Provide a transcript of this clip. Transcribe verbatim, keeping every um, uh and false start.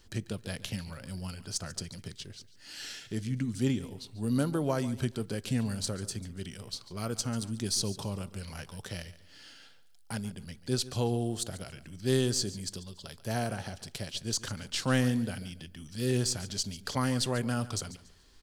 picked up that camera and wanted to start taking pictures. If you do videos, remember why you picked up that camera and started taking videos. A lot of times we get so caught up in like, okay, I need to make this post, I gotta do this, it needs to look like that, I have to catch this kind of trend, I need to do this, I just need clients right now because I need.